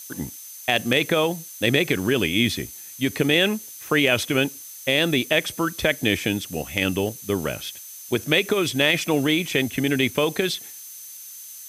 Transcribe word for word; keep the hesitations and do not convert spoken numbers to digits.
At Maaco, they make it really easy. You come in, free estimate, and the expert technicians will handle the rest. With Maaco's national reach and community focus,